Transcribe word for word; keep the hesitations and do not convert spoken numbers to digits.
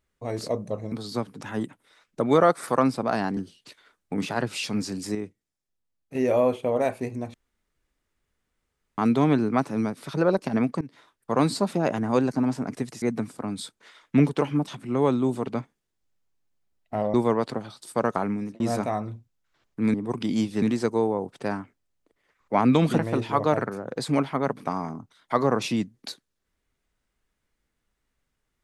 وهيتقدر هنا. بالظبط، ده حقيقة. طب وايه رأيك في فرنسا بقى يعني؟ ومش عارف الشانزليزيه. هي اه شوارع فيه هنا. عندهم المتحف الم... فخلي بالك يعني ممكن فرنسا فيها، يعني هقول لك انا مثلا اكتيفيتيز جدا في فرنسا. ممكن تروح متحف اللي هو اللوفر ده. اه اللوفر بقى تروح تتفرج على سمعت الموناليزا. عنه. الموني برج ايفل الموناليزا جوه وبتاع. وعندهم خلف ايميج وحاجات. الحجر اسمه إيه الحجر بتاع حجر رشيد.